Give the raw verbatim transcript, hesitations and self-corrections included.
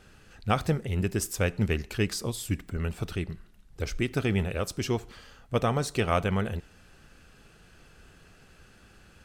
nach dem Ende des Zweiten Weltkriegs aus Südböhmen vertrieben. Der spätere Wiener Erzbischof war damals gerade einmal ein